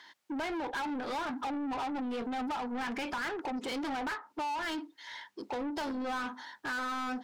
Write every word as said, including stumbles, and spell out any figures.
Với một ông nữa, ông một ông đồng nghiệp nữa, vợ cũng làm kế toán, cũng chuyển từ ngoài Bắc vô anh, cũng từ uh,